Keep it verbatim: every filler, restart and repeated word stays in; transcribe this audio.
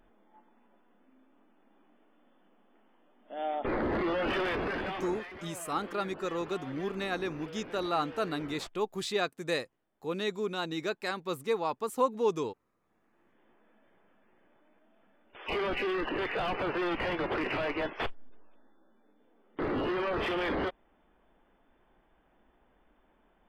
ಈ ಸಾಂಕ್ರಾಮಿಕ ರೋಗದ್ ಮೂರ್ನೇ ಅಲೆ ಮುಗೀತಲ್ಲ ಅಂತ ನಂಗೆಷ್ಟೋ ಖುಷಿ ಆಗ್ತಿದೆ. ಕೊನೆಗೂ ನಾನೀಗ ಕ್ಯಾಂಪಸ್ಗೆ ವಾಪಸ್ ಹೋಗ್ಬೋದು.